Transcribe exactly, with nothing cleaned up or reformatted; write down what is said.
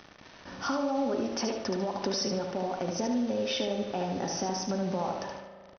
How long will it take to walk to Singapore Examination and Assessment Board?